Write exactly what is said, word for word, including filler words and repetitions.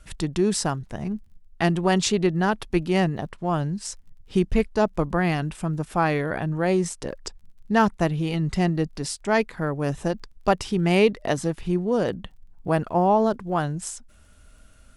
to do something, and when she did not begin at once, he picked up a brand from the fire and raised it. Not that he intended to strike her with it, but he made as if he would, when all at once